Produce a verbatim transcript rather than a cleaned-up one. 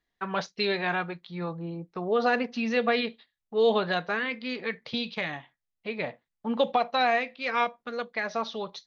मस्ती वगैरह भी की होगी, तो वो सारी चीजें भाई वो हो जाता है कि ठीक है। ठीक है, उनको पता है कि आप मतलब कैसा सोच